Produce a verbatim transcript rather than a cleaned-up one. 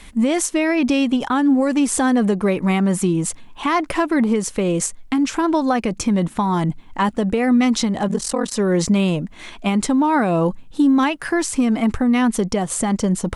This very day the unworthy son of the great Ramesses had covered his face and trembled like a timid fawn at the bare mention of the sorcerer's name, and tomorrow he might curse him and pronounce a death sentence upon